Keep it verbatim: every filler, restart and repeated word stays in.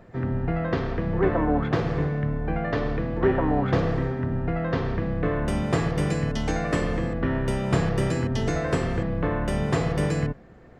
Rigor mortis. Rigor mortis.